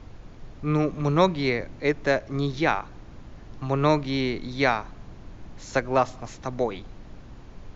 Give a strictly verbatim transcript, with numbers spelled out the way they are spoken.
Ну, многие — это не я. Многие я согласна с тобой.